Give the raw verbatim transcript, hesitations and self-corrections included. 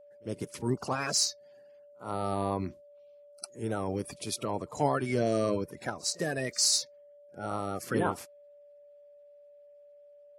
make it through class. Um, you know, with just all the cardio, with the calisthenics, uh, afraid yeah. of